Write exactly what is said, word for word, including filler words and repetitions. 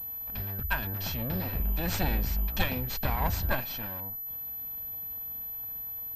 And tune in, this is GameStar Special.